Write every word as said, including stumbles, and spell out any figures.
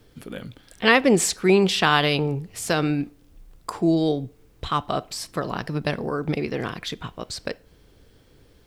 for them. And I've been screenshotting some cool pop-ups, for lack of a better word. Maybe they're not actually pop-ups, but